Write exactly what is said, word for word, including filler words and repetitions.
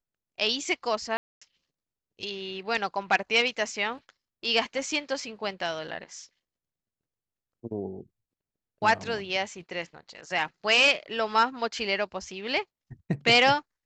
e hice cosas y bueno, compartí habitación y gasté ciento cincuenta dólares. Uh, no, Cuatro no. días y tres noches. O sea, fue lo más mochilero posible, pero